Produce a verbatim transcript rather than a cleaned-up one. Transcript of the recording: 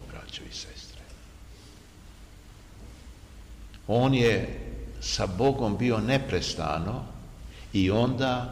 braćo i sestre. On je sa Bogom bio neprestano i onda